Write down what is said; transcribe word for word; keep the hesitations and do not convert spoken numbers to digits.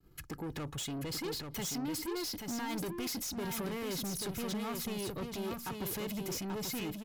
φυσικού τρόπου σύνδεσης, θα συνήθιζες να εντοπίσει τις συμπεριφορές με τις οποίες νιώθει ότι αποφεύγει τη σύνδεση.